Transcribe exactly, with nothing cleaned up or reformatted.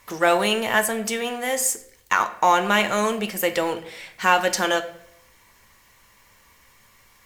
growing as I'm doing this out on my own because I don't have a ton of